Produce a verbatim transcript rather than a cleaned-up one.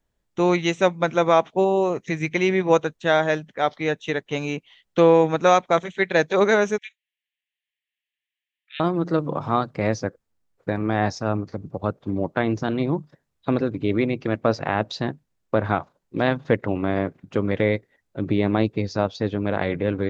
तो ये सब मतलब आपको फिजिकली भी बहुत अच्छा, हेल्थ आपकी अच्छी रखेंगी। तो मतलब आप काफी फिट रहते होगे वैसे तो। हाँ मतलब हाँ कह सकते हैं, मैं ऐसा मतलब बहुत मोटा इंसान नहीं हूँ। हाँ मतलब ये भी नहीं कि मेरे पास एब्स हैं, पर हाँ मैं फिट हूँ। मैं जो मेरे बी एम आई के हिसाब से जो मेरा आइडियल